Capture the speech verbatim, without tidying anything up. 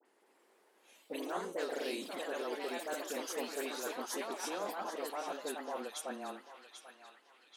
En nom del rei i per l'autoritat que ens confereix la Constitució aprovada pel poble espanyol.